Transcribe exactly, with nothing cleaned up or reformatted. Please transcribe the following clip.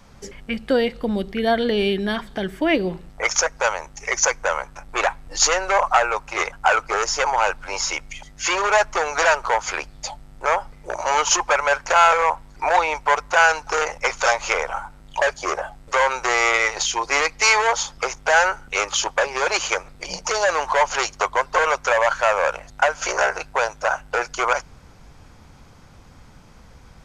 Esto es como tirarle nafta al fuego. Exactamente, exactamente. Mira, yendo a lo que a lo que decíamos al principio, figúrate un gran conflicto, ¿no? Un supermercado muy importante, extranjero, cualquiera, donde sus directivos están en su país de origen y tengan un conflicto con todos los trabajadores. Al final de cuentas, el que va a